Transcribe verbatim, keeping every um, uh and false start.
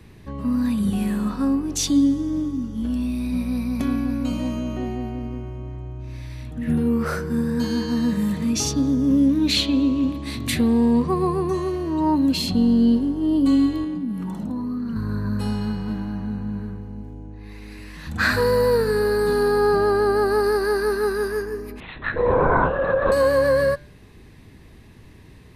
我有情缘，如何心事终虚化？啊